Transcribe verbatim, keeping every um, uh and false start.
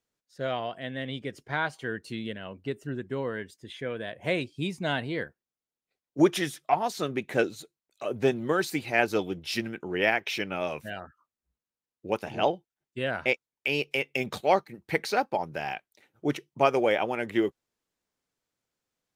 So, and then he gets past her to, you know, get through the doors to show that, hey, he's not here. Which is awesome because uh, then Mercy has a legitimate reaction of, yeah. what the hell? Yeah. And, and, and Clark picks up on that, which, by the way, I want to do a